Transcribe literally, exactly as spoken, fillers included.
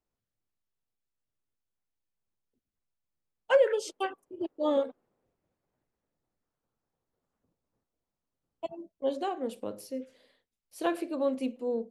Olha, mas já bom. Mas dá, mas pode ser. Será que fica bom, tipo,